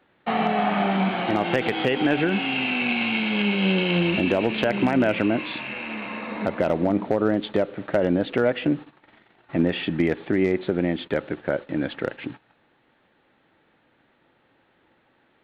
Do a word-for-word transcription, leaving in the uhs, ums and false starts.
And I'll take a tape measure and double check my measurements. I've got a one quarter inch depth of cut in this direction, and this should be a three eighths of an inch depth of cut in this direction.